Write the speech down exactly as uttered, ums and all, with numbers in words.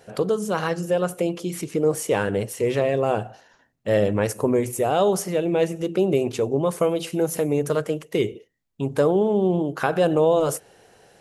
Todas as rádios elas têm que se financiar, né? Seja ela é, mais comercial ou seja ela mais independente. Alguma forma de financiamento ela tem que ter. Então, cabe a nós